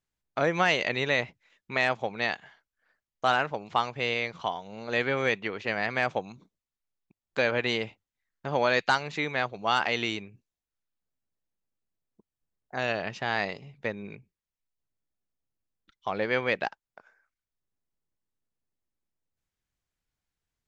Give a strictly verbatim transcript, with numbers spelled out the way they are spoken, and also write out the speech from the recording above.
เอ้ยไม่อันนี้เลยแมวผมเนี่ยตอนนั้นผมฟังเพลงของ Level Wave อยู่ใช่ไหมแมวผมเกิดพอดีแล้วผมก็เลยตั้งชื่อแมวผมว่าไอรีนเออใช่เป็นของ Level Wave อ่ะ